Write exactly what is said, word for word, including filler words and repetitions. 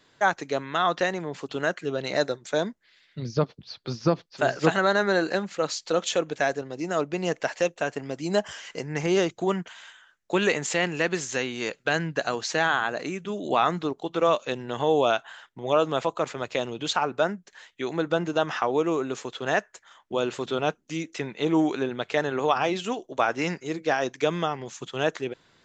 تجمعه تاني من فوتونات لبني ادم، فاهم؟ بالظبط بالظبط ف- بالظبط فاحنا بقى نعمل الانفراستراكشر بتاعت المدينه او البنيه التحتيه بتاعت المدينه، ان هي يكون كل انسان لابس زي بند او ساعة على ايده، وعنده القدرة ان هو بمجرد ما يفكر في مكان ويدوس على البند، يقوم البند ده محوله لفوتونات، والفوتونات دي تنقله للمكان اللي هو عايزه، وبعدين يرجع يتجمع من فوتونات لبني